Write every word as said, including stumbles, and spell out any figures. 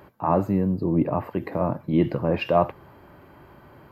Asien sowie Afrika je drei Statuen.